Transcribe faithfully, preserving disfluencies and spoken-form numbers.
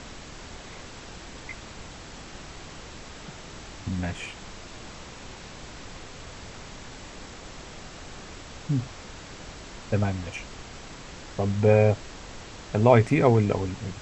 mesh. مم. تمام ماشي. طب آه، الاي تي او ال او ال